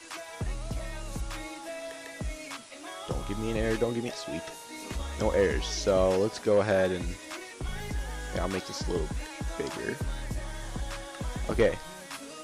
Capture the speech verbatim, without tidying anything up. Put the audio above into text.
Don't give me an error. Don't give me a sweep. No errors. So let's go ahead and yeah, I'll make this a little bigger. Okay.